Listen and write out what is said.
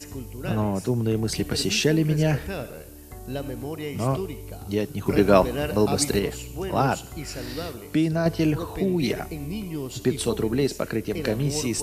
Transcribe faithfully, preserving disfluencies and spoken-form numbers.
Но думные мысли посещали меня, но я от них убегал, был быстрее. Ладно. Пинатель хуя. пятьсот рублей с покрытием комиссии.